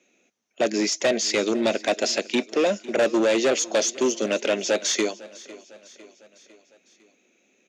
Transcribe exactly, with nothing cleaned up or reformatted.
L'existència d'un mercat assequible redueix els costos d'una transacció.